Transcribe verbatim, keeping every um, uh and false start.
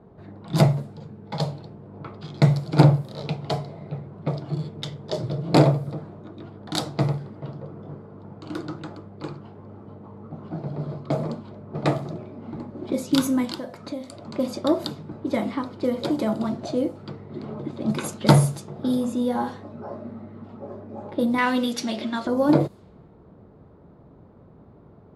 Just using my hook to get it off. You don't have to if you don't want to. I think it's just easier. Okay, now we need to make another one.